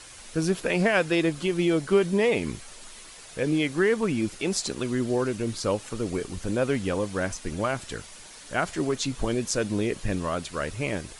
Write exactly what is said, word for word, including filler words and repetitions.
because if they had, they'd have given you a good name." And the agreeable youth instantly rewarded himself for the wit with another yell of rasping laughter, after which he pointed suddenly at Penrod's right hand.